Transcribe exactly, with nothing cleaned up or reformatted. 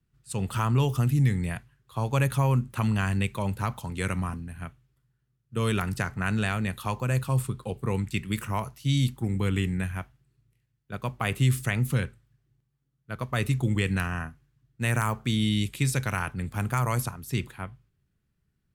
สงครามโลกครั้งที่หนึ่งเนี่ยเขาก็ได้เข้าทำงานในกองทัพของเยอรมันนะครับโดยหลังจากนั้นแล้วเนี่ยเขาก็ได้เข้าฝึกอบรมจิตวิเคราะห์ที่กรุงเบอร์ลินนะครับแล้วก็ไปที่แฟรงก์เฟิร์ตแล้วก็ไปที่กรุงเวียนนาในราวปีคริสต์ศักราชหนึ่งพันเก้าร้อยสามสิบครับ